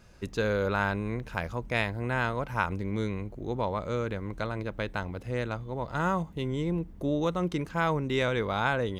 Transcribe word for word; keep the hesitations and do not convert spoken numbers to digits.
ไปเจอร้านขายข้าวแกงข้างหน้าก็ถามถึงมึงกูก็บอกว่าเออเดี๋ยวมันกำลังจะไปต่างประเทศแล้วเขาก็บอกอ้าวอย่างนี้กูก็ต้องกินข้าวคนเดียวเดี๋ยววะอะไรอย่างเงี้ย